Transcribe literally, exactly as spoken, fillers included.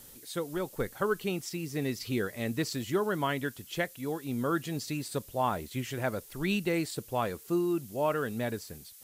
So real quick, hurricane season is here, and this is your reminder to check your emergency supplies. You should have a three-day supply of food, water, and medicines.